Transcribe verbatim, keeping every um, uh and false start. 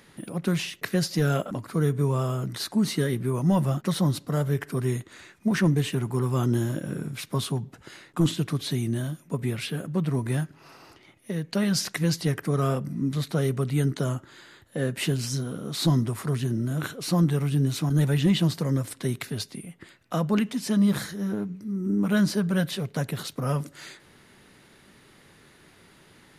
Otóż kwestia, o której była dyskusja i była mowa, to są sprawy, które muszą być regulowane w sposób konstytucyjny, po pierwsze. Po drugie, to jest kwestia, która zostaje podjęta przez sądów rodzinnych. Sądy rodzinne są najważniejszą stroną w tej kwestii. A politycy niech ręce brać od takich spraw.